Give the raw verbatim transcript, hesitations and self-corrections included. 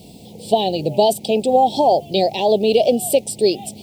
Finally, the bus came to a halt near Alameda and sixth Streets.